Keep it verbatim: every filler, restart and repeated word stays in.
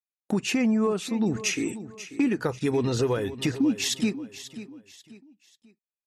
к учению о случае, или, как его называют технически,